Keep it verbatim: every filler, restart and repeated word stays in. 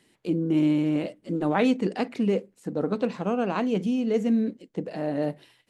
ان نوعيه الاكل في درجات الحراره العاليه دي لازم تبقى